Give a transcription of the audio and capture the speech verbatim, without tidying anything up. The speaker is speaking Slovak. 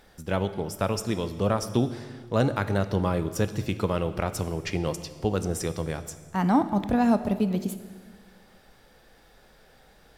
zdravotnú starostlivosť dorastu, len ak na to majú certifikovanú pracovnú činnosť. Povedzme si o tom viac. Áno, od prvého prvého dvetisíc